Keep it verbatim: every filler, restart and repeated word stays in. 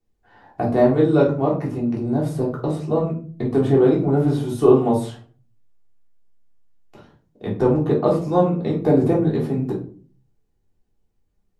هتعمل لك ماركتينج لنفسك اصلا، انت مش هيبقى ليك منافس في السوق المصري. انت ممكن اصلا انت اللي تعمل ايفنت.